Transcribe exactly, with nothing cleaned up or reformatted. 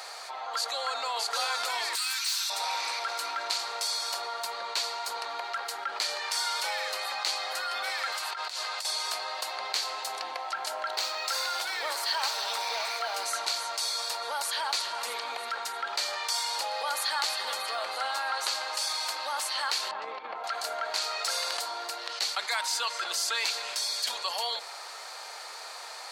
What's going on? What's going on? What's happening, brothers? What's happening? What's happening, brothers? What's happening? I got something to say to the home.